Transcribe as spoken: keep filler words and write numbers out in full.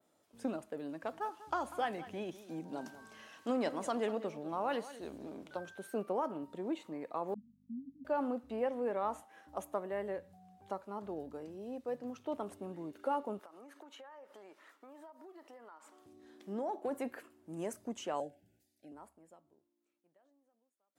сына оставили на кота, а сами к ехиднам. Ну нет, на самом деле мы тоже волновались, потому что сын-то ладно, он привычный, а вот мы первый раз оставляли так надолго. И поэтому что там с ним будет, как он там, не скучает ли, не забудет ли нас. Но котик не скучал и нас не забыл.